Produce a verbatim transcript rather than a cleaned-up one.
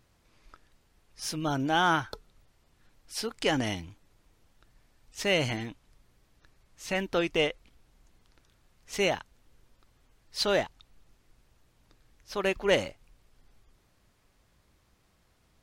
すまんな。好きやねん。せえへん。せんといて。せや。そや。それくれ。